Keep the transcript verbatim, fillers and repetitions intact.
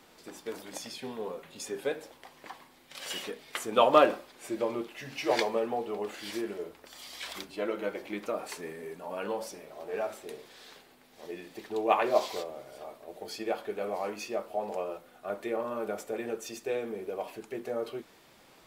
cette espèce de scission euh, qui s'est faite, c'est normal. C'est dans notre culture normalement de refuser le, le dialogue avec l'État. C'est normalement, c'est on est là, c'est on est des techno-warriors, quoi. On considère que d'avoir réussi à prendre un terrain, d'installer notre système et d'avoir fait péter un truc,